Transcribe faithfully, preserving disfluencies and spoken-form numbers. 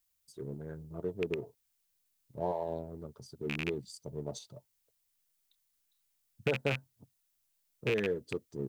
ですよね。なるほど。ああ、なんかすごいイメージつかめました。ええ、ちょっと